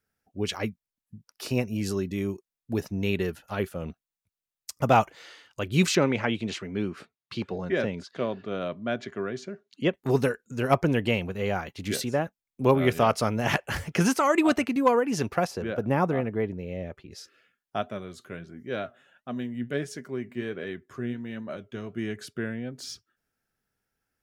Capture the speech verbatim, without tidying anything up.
which I can't easily do with native iPhone. About like you've shown me how you can just remove people and yeah, things. It's called uh, Magic Eraser. Yep. Well, they're they're up in their game with A I. Did you yes. see that? What were your uh, thoughts yeah. on that? Because it's already what they could do already is impressive, yeah. but now they're integrating the A I piece. I thought it was crazy. Yeah. I mean, you basically get a premium Adobe experience